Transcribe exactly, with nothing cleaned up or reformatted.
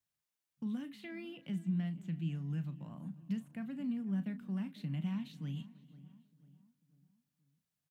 Luxury is meant to be livable. Discover the new leather collection at Ashley.